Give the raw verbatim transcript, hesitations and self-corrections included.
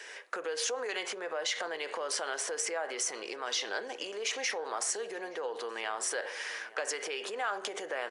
Kıbrıs Rum Yönetimi Başkanı Nikos Anastasiadis'in imajının iyileşmiş olması yönünde olduğunu yazdı. Gazete yine ankete dayanıyor.